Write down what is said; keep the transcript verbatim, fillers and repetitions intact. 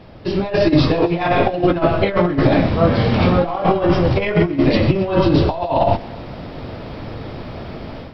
this message that we have to open up everything. God wants everything. He wants us all.